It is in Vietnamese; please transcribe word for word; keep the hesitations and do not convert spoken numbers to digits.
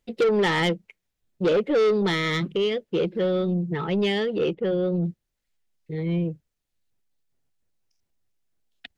nói chung là dễ thương mà, ký ức dễ thương, nỗi nhớ dễ thương. Đây.